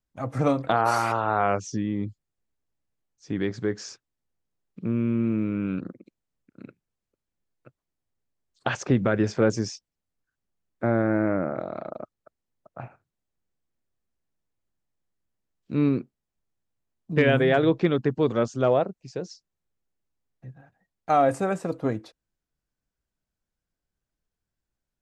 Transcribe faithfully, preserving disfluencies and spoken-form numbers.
Ah, perdón. Ah, sí. Sí, Vex, Vex. Mm, ah, es que hay varias frases. Ah, mm, te Dime, daré dime. algo que no te podrás lavar, quizás. Ah, ese debe ser Twitch.